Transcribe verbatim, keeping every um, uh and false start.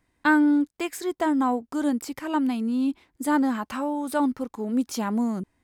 आं टेक्स रिटार्नाव गोरोन्थि खालामनायनि जानो हाथाव जाउनफोरखौ मिथियामोन।